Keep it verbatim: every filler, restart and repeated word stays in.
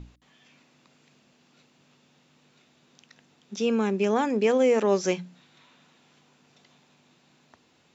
дима билан белые розы